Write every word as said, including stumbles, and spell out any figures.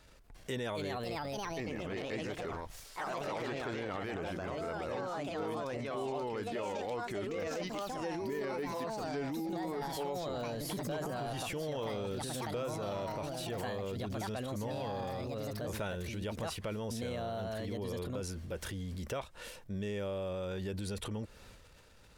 Énervé. Énervé. Énervé. Énervé. Énervé. Exactement. Alors, on est très énervé, là, j'ai peur de la balance. On va dire rock classique, mais avec des petits ajouts. Toute composition se base à partir de deux instruments. Enfin, je veux dire, principalement, c'est un trio basse, batterie, guitare, mais il y a deux instruments